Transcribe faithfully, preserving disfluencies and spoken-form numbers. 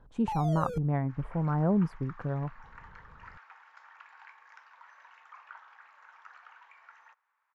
She shall not be married before my own sweet girl.